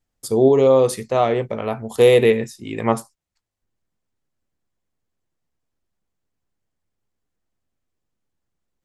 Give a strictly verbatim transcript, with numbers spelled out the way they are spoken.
seguro, si estaba bien para las mujeres y demás.